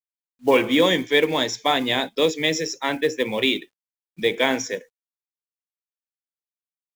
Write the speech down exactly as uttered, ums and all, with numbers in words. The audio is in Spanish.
Volvió enfermo a España dos meses antes de morir, de cáncer.